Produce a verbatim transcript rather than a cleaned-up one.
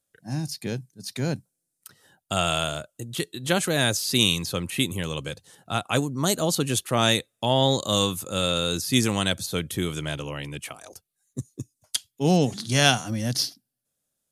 That's good. That's good. Uh, J- Joshua asks scene, so I'm cheating here a little bit. Uh, I would might also just try all of uh, season one, episode two of The Mandalorian, The Child. Oh, yeah. I mean, that's